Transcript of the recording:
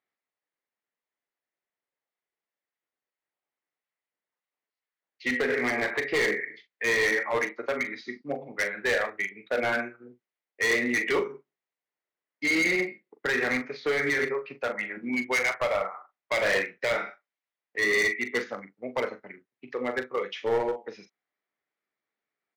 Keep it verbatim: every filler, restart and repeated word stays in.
Sí, pero imagínate que eh, ahorita también estoy como con ganas de abrir un canal en YouTube y precisamente estoy viendo que también es muy buena para, para editar eh, y pues también como para sacarle un poquito más de provecho pues